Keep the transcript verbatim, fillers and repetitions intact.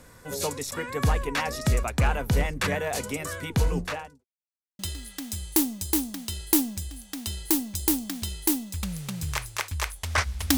So descriptive like an adjective. I got a vendetta against people who patent.